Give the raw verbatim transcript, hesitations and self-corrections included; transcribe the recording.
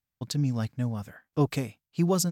to me like no other. Okay, he wasn't